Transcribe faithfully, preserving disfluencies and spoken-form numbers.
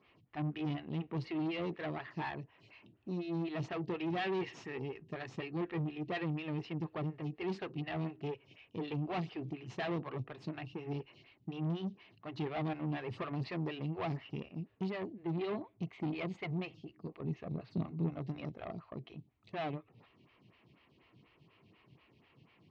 también la imposibilidad de trabajar. Y las autoridades, eh, tras el golpe militar en mil novecientos cuarenta y tres, opinaban que el lenguaje utilizado por los personajes de Mimi conllevaban una deformación del lenguaje. Ella debió exiliarse en México por esa razón, porque no tenía trabajo aquí. Claro.